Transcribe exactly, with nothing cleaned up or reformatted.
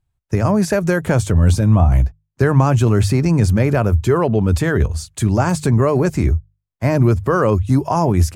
They always have their customers in mind. Their modular seating is made out of durable materials to last and grow with you. And with Burrow, you always